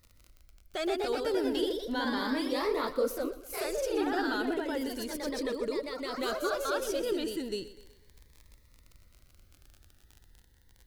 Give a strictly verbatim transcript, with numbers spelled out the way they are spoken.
తన తోట నుండి మా మామయ్య నా కోసం సంచి నిండా మామిడి పళ్ళు తీసుకొచ్చినప్పుడు నాకు ఆశ్చర్యం వేసింది.